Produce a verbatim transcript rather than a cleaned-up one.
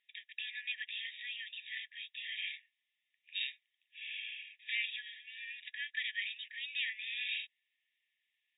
最初使うからバレにくいんだよね。